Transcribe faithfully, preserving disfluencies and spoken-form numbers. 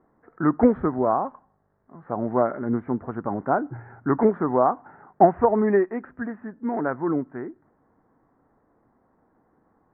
le concevoir, ça renvoie à la notion de projet parental, le concevoir, en formuler explicitement la volonté,